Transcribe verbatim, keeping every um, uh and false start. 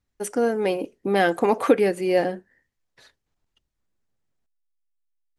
Esas cosas me, me dan como curiosidad.